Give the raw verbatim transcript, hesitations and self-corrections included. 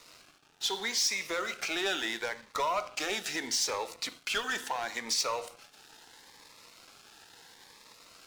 So we see very clearly that God gave himself to purify himself